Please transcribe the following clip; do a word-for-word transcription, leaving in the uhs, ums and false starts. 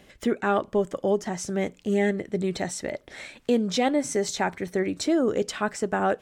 throughout both the Old Testament and the New Testament. In Genesis chapter thirty-two, it talks about